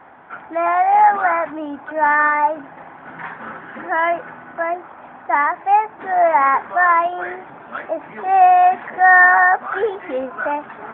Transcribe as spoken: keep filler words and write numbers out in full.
Better let me try. Right, right, stop it for that bite. It's sick of pieces.